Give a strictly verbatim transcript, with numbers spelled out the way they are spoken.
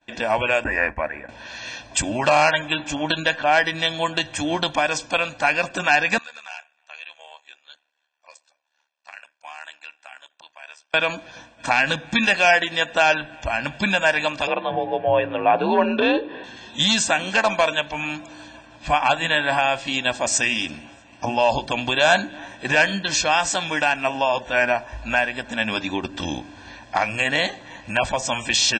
അവലാതയായി പറയുക. ചൂടാണെങ്കിൽ ചൂടിന്റെ കാഠിന്യം കൊണ്ട് ചൂട് പരസ്പരം തകർത്ത് നരകം തന്നെ തകരുമോ എന്ന് അവസ്ഥ. തണുപ്പാണെങ്കിൽ തണുപ്പ് പരസ്പരം തണുപ്പിന്റെ കാഠിന്യത്താൽ തണുപ്പിന്റെ നരകം തകർന്നു പോകുമോ എന്നുള്ള. അതുകൊണ്ട് ഈ സങ്കടം പറഞ്ഞപ്പം അള്ളാഹു തമ്പുരാൻ രണ്ട് ശ്വാസം വിടാൻ അള്ളാഹു തആല നരകത്തിന് അനുമതി കൊടുത്തു. അങ്ങനെ നഫസം ഫിശ്